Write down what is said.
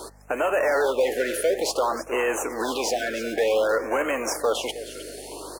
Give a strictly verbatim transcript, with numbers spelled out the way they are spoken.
Another area they've really focused on is redesigning their women's first responder